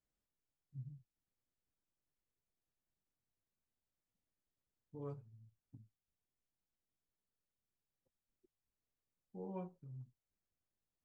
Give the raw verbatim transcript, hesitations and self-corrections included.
Uhum. Boa. Boa.